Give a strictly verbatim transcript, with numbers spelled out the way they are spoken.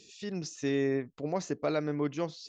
film, c'est pour moi, c'est pas la même audience.